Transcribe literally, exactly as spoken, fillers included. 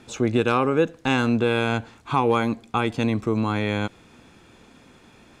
we get out of it, and uh, how I, I can improve my uh,